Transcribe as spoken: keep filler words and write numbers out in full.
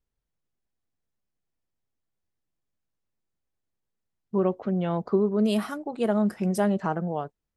그렇군요. 그 부분이 한국이랑은 굉장히 다른 것 같아요.